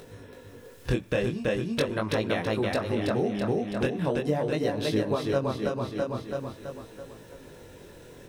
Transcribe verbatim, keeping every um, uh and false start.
Thực tế, thực tế trong năm hai nghìn không trăm hai mươi mốt, tỉnh Hậu Giang đã dành sự quan tâm